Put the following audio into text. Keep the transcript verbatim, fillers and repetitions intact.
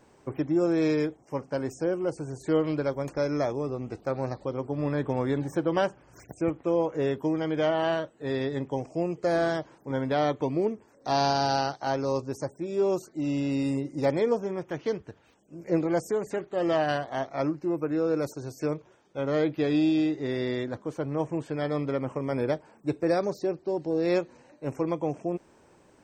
Objetivo de fortalecer la asociación de la Cuenca del Lago, donde estamos las cuatro comunas, y como bien dice Tomás, ¿cierto? Eh, con una mirada eh, en conjunta, una mirada común a, a los desafíos y, y anhelos de nuestra gente. En relación, ¿cierto?, a la, a, al último periodo de la asociación, la verdad es que ahí eh, las cosas no funcionaron de la mejor manera y esperamos, ¿cierto?, poder en forma conjunta